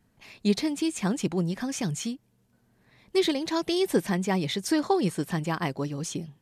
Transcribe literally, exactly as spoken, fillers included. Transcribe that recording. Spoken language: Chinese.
以趁机抢几部尼康相机。那是林超第一次参加，也是最后一次参加爱国游行。